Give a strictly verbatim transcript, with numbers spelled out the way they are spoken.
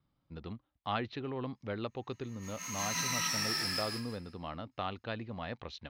എന്നതും ആഴ്ചകളോളം വെള്ളപ്പൊക്കത്തിൽ നിന്ന് നാശനഷ്ടങ്ങൾ ഉണ്ടാകുന്നുവെന്നതുമാണ് താൽക്കാലികമായ പ്രശ്നം.